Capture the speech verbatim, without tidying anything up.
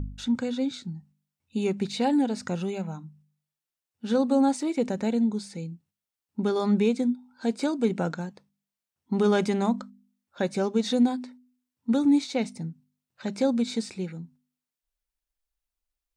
Хорошенькая женщина. Ее печально расскажу я вам. Жил-был на свете татарин Гусейн. Был он беден, хотел быть богат. Был одинок, хотел быть женат. Был несчастен, хотел быть счастливым.